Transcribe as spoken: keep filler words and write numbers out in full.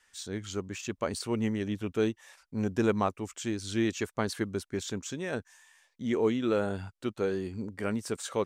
żebyście Państwo nie mieli tutaj dylematów, czy jest, żyjecie w państwie bezpiecznym, czy nie. I o ile tutaj granice wschodnie